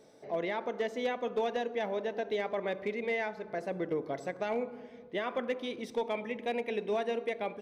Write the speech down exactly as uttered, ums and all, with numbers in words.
और यहाँ पर जैसे यहाँ पर दो हज़ार रुपया हो जाता है तो यहाँ पर मैं फ्री में यहाँ से पैसा विड्रॉ कर सकता हूँ। तो यहाँ पर देखिए इसको कंप्लीट करने के लिए दो हज़ार रुपया